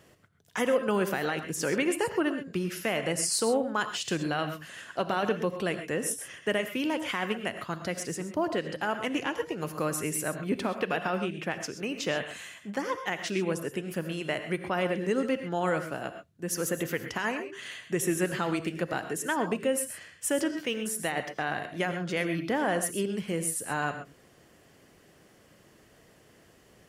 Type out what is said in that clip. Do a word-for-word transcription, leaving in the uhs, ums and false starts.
I don't know if I like the story, because that wouldn't be fair. There's so much to love about a book like this that I feel like having that context is important. Um, and the other thing, of course, is um, you talked about how he interacts with nature. That actually was the thing for me that required a little bit more of a, this was a different time. This isn't how we think about this now, because certain things that uh, young Jerry does in his... Um,